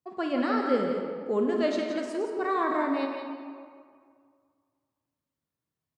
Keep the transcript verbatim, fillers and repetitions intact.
பையனா அது பொண்ணு வேஷத்துல சூப்பரா ஆடுறானே.